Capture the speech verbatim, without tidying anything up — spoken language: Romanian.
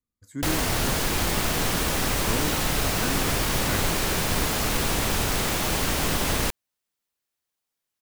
acțiune.